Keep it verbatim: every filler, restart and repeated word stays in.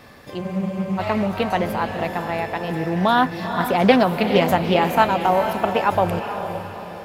Apakah mungkin pada saat mereka merayakannya di rumah, masih ada nggak mungkin hiasan-hiasan atau seperti apa mungkin?